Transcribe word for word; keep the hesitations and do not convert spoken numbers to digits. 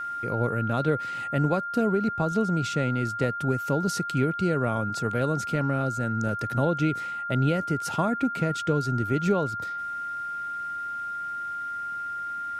or another. And what uh, really puzzles me, Shane, is that with all the security around surveillance cameras and uh, technology, and yet it's hard to catch those individuals.